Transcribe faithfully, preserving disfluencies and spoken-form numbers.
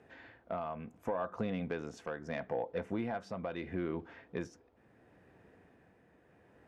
Um, for our cleaning business, for example, if we have somebody who is